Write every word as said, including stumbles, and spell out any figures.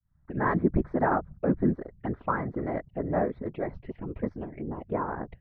The man who picks it up opens it and finds in it a note addressed to some prisoner in that yard.